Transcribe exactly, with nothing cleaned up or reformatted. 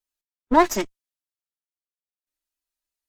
持つ